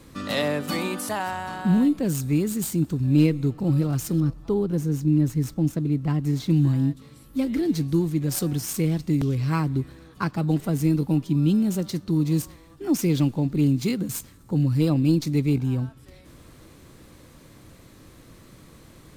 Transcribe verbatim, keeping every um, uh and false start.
Muitas vezes sinto medo com relação a todas as minhas responsabilidades de mãe, e a grande dúvida sobre o certo e o errado acabam fazendo com que minhas atitudes não sejam compreendidas como realmente deveriam.